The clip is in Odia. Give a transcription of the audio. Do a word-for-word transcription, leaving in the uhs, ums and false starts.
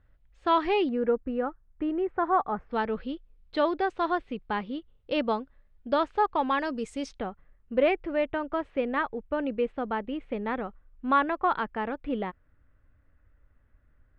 ଶହେ ୟୁରୋପୀୟ, ତିନିଶହ ଅଶ୍ୱାରୋହୀ, ଚଉଦଶହ ସିପାହୀ ଏବଂ ଦଶ କମାଣ ବିଶିଷ୍ଟ ବ୍ରେଥୱେଟଙ୍କ ସେନା ଉପନିବେଶବାଦୀ ସେନାର ମାନକ ଆକାର ଥିଲା ।